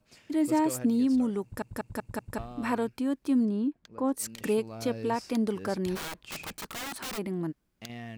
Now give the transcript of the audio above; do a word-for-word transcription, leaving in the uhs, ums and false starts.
नैरोजा स्नि मुलुग काप भारतीय टीमनि कच ग्रेग चेपला टेन्डुलकारनि सावरायदोंमोन।